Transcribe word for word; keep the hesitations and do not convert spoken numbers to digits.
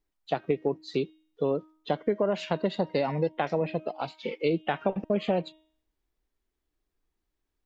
চাকরি করছি, তো চাকরি করার সাথে সাথে আমাদের টাকা পয়সা তো আসছে, এই টাকা পয়সা